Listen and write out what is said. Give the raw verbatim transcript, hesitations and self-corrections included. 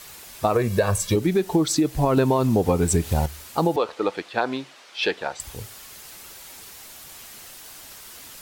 برای دستیابی به کرسی پارلمان مبارزه کرد، اما با اختلاف کمی شکست خورد.